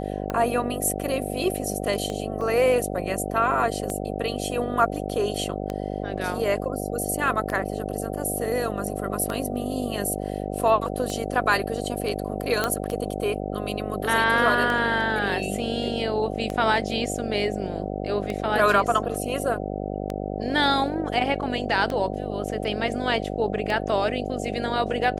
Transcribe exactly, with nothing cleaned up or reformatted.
Aí eu me inscrevi, fiz os testes de inglês, paguei as taxas e preenchi um application. Legal. Que é como se fosse assim, ah, uma carta de apresentação, umas informações minhas, fotos de trabalho que eu já tinha feito com criança, porque tem que ter no mínimo duzentas ah, horas. Ah, sim, eu ouvi falar disso mesmo. Eu ouvi falar pra disso. Europa não precisa? Não, é recomendado, óbvio, você tem, mas não é, tipo, obrigatório. Inclusive, não é obrigatório